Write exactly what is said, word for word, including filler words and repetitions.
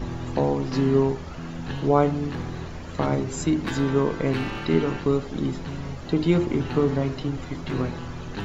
four zero one five six zero and date of birth is twentieth April nineteen fifty-one.